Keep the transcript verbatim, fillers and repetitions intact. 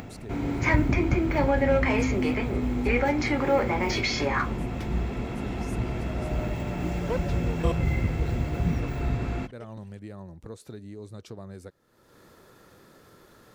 삼 튼튼병원으로 갈 승객은 일 번 출구로 나가십시오. V liberálnom mediálnom prostredí označované za